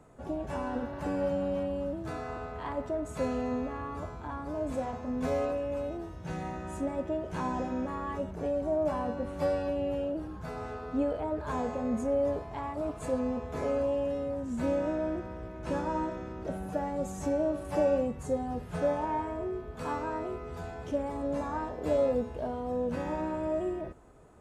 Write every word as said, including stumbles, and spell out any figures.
On a tree, I can sing now, I'm a Japanese. Snaking out at night, living like a free. You and I can do anything you please. You got the face you fit a friend. I cannot look away.